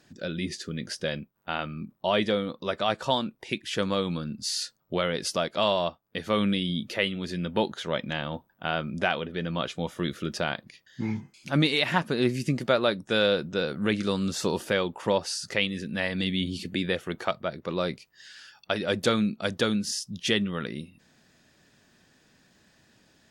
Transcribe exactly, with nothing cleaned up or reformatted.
at least to an extent. Um, I don't, like, I can't picture moments where it's like, oh, if only Kane was in the box right now, um, that would have been a much more fruitful attack. Mm. I mean, it happened. If you think about, like, the, the Reguilon's sort of failed cross, Kane isn't there, maybe he could be there for a cutback, but, like, I, I don't, I don't generally...